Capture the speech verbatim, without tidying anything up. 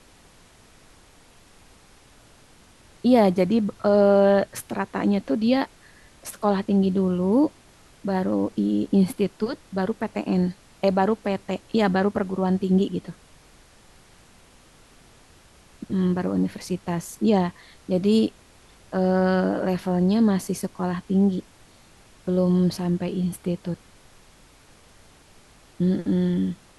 Iya, jadi eh, stratanya tuh dia sekolah tinggi dulu, baru i institut, baru P T N. Eh, baru P T, ya baru perguruan tinggi gitu. Hmm, baru universitas. Ya, jadi eh, levelnya masih sekolah tinggi, belum sampai institut. Mm-mm.